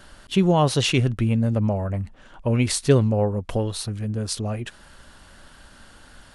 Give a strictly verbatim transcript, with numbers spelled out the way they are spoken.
She was as she had been in the morning, only still more repulsive in this light.